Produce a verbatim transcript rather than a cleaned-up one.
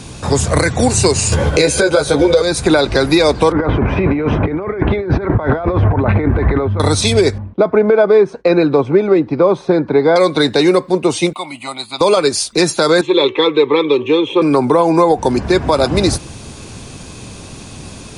recursos. Esta es la segunda vez que la alcaldía otorga subsidios que no requieren ser pagados por la gente que los recibe. La primera vez, en el dos mil veintidós, se entregaron treinta y uno punto cinco millones de dólares. Esta vez el alcalde Brandon Johnson nombró a un nuevo comité para administrar